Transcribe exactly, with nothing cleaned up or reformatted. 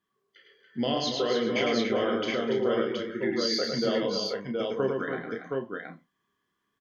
Moss brought in Johnny Marr to co-write to produce second album, The Program. The Program.